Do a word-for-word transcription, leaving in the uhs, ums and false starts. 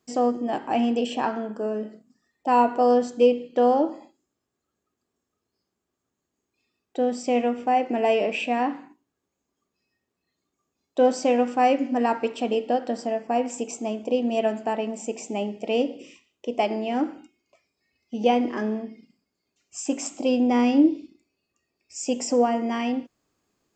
suot na, ay hindi siya angle. Tapos dito two zero five, malayo siya. two zero five, malapit siya dito. two zero five, six nine three, meron pa rin six nine three. Kita nyo? Yan ang six three nine, six one nine.